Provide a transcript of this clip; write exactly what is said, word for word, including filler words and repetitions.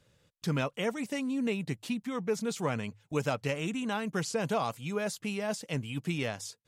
To mail everything you need to keep your business running with up to eighty-nine percent off U S P S and U P S.